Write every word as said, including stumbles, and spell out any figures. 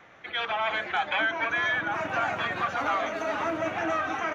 কেউ দাঁড়াবেন না, দয়া করে রাস্তার দুই পাশে দাঁড়াবেন।